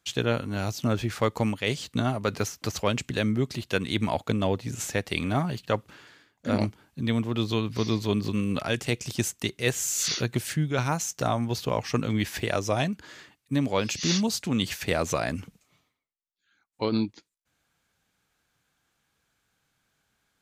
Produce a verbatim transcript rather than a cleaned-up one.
Stelle, da hast du natürlich vollkommen recht, ne? Aber das, das Rollenspiel ermöglicht dann eben auch genau dieses Setting, ne? Ich glaube, genau. ähm, in dem Moment, wo du so, wo du so, so ein alltägliches D S-Gefüge hast, da musst du auch schon irgendwie fair sein. In dem Rollenspiel musst du nicht fair sein. Und